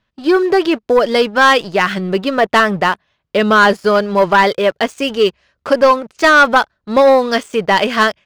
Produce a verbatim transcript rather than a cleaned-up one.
ꯌꯨꯝꯗꯒꯤ ꯄꯣꯠ ꯂꯩꯕ ꯌꯥꯍꯟꯕꯒꯤ ꯃꯇꯥꯡꯗ ꯑꯦꯃꯥꯖꯣꯟ ꯃꯣꯕꯥꯏꯜ ꯑꯦꯞ ꯑꯁꯤꯒꯤ ꯈꯨꯗꯣꯡꯆꯥꯕ ꯃꯑꯣꯡ ꯑꯁꯤꯗ ꯑꯩꯍꯥꯛ